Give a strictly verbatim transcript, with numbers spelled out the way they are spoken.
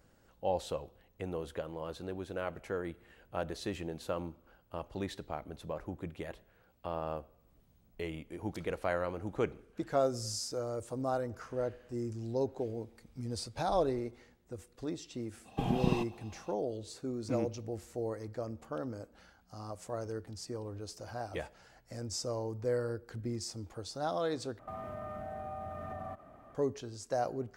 also in those gun laws, and there was an arbitrary uh, decision in some uh, police departments about who could get uh, a who could get a firearm and who couldn't. Because uh, if I'm not incorrect, the local municipality, the police chief really controls who's mm-hmm. eligible for a gun permit uh, for either concealed or just to have. Yeah. And so there could be some personalities or approaches that would